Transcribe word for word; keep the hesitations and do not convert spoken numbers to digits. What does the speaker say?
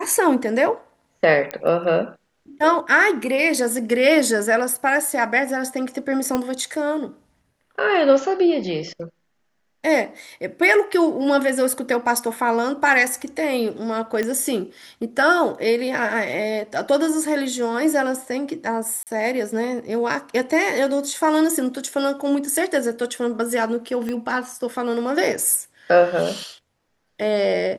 ação, entendeu? Certo. Aham. Então, a igreja, as igrejas, elas, para ser abertas, elas têm que ter permissão do Vaticano. Ah, eu não sabia disso. É, é, pelo que eu- uma vez eu escutei o pastor falando, parece que tem uma coisa assim. Então, ele, a- é, t- todas as religiões, elas têm que, as sérias, né? Eu a- até, eu não tô te falando assim, não tô te falando com muita certeza, eu tô te falando baseado no que eu vi o pastor falando uma vez. Aham.